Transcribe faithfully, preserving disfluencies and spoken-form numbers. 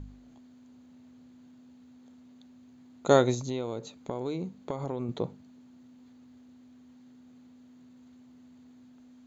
как сделать полы по грунту